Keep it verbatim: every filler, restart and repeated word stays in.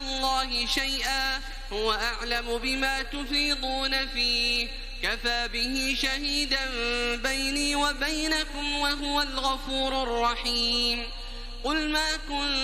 الله شيئا هو أعلم بما تفيضون فيه كفى به شهيدا بيني وبينكم وهو الغفور الرحيم. قل ما كنت